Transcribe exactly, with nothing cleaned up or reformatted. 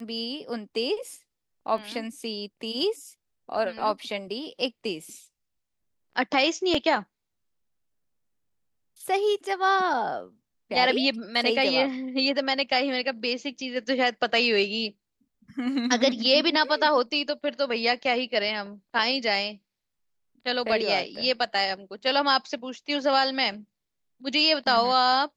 B उनतीस, option हम्म सी तीस और हम्म ऑप्शन डी इकतीस। अट्ठाईस नहीं है क्या? सही जवाब यार प्यारी। अभी ये मैंने सही कहा, ये जवाब। ये तो मैंने कहा ही, मैंने कहा बेसिक चीजें तो शायद पता ही होगी। अगर ये भी ना पता होती तो फिर तो भैया क्या ही करें, हम कहाँ ही जाएं। चलो सही बढ़िया है, बात है। ये पता है हमको। चलो हम आपसे पूछती हूँ सवाल में। मुझे ये बताओ हम्म आप,